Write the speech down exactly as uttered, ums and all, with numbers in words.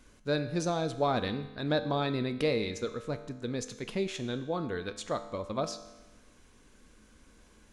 Then his eyes widened and met mine in a gaze that reflected the mystification and wonder that struck both of us.